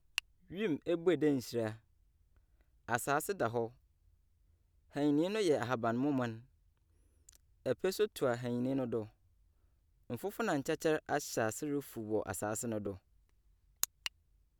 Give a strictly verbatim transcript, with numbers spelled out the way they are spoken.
Wim ebue dɛ nhyira. Asase da hɔ. Hɛn no yɛ ahabanmomon. Ɛpɛ so toa hɛn no do. Mfofo na nkyɛkyɛr ahyɛ ase refuw wɔ asase no do.